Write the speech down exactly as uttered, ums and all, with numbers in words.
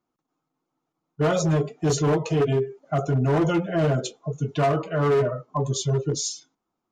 Resnik is located at the northern edge of the dark area of the surface.